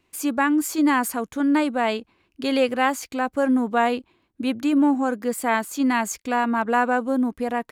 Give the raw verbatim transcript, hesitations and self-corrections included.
सिबां चीना सावथुन नायबाय, गेलेग्रा सिख्लाफोर नुबाय, बिब्दि महर गोसा चीना सिख्ला माब्लाबाबो नुफेराखै।